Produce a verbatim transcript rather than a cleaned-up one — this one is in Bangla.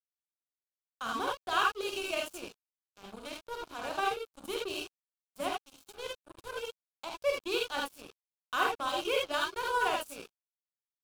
আমার তাক লেগে গেছে। এমন একটা ভাড়া বাড়ি খুঁজে পেয়ে যার পিছনের উঠোনে একটা ডেক আছে আর বাইরে রান্নাঘর আছে।